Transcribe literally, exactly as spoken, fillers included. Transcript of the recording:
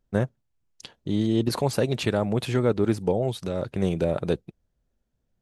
né? E eles conseguem tirar muitos jogadores bons da, que nem da, da,